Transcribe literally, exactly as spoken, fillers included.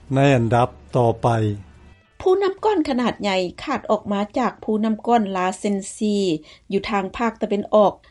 ในอันดับต่อไปผู้นำก้อนขนาดใหญ่ขาดออกมาจากผู้นำก้อนลาเซนซีอยู่ทางภาคตะวันออก